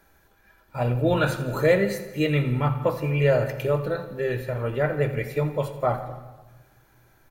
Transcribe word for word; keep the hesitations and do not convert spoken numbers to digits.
Algunas mujeres tienen más posibilidades que otras de desarrollar depresión postparto.